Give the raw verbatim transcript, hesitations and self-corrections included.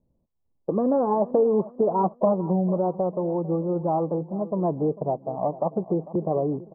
तो मैं ना ऐसे ही उसके आसपास घूम रहा था, तो वो जो जो डाल रही थी ना, तो मैं देख रहा था और काफी टेस्टी था भाई।